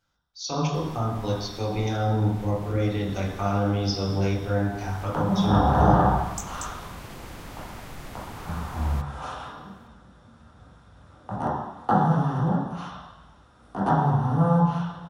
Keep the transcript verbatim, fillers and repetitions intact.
Social conflicts go beyond incorporated dichotomies of labor and capital to reform.